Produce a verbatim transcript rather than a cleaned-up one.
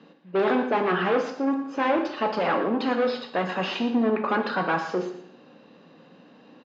Während seiner Highschool-Zeit hatte er Unterricht bei verschiedenen Kontrabassisten.